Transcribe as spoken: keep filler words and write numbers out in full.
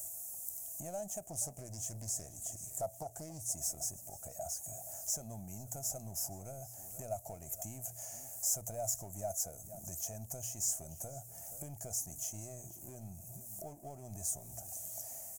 El a început să predice bisericii, ca pocăiții să se pocăiască, să nu mintă, să nu fură de la colectiv, să trăiască o viață decentă și sfântă, în căsnicie, în oriunde sunt.